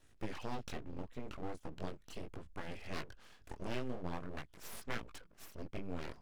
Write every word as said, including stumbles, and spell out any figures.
Behold came looking towards the blunt cape of Bray Head that lay on the water like the snout of a sleeping whale.